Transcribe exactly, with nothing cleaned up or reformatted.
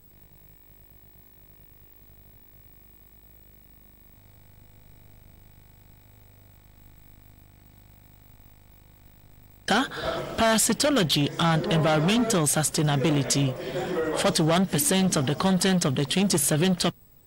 Parasitology and environmental sustainability. forty-one percent of the content of the twenty-seven top